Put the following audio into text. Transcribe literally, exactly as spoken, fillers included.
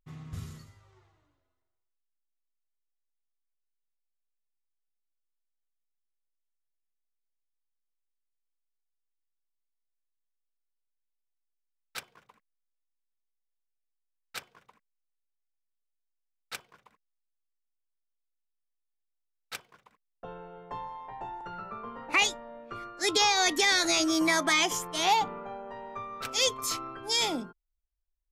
腕を上下に伸ばして。いち、に。